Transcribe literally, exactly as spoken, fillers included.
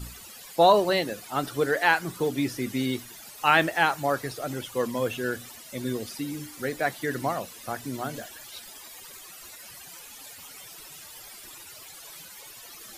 Follow Landon on Twitter at McCoolBCB. I'm at Marcus underscore Mosher, and we will see you right back here tomorrow talking linebackers.